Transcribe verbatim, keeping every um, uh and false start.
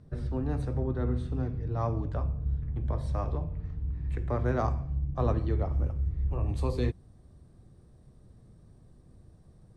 testimonianza proprio della persona che l'ha avuta in passato, che parlerà alla videocamera. Ora non so se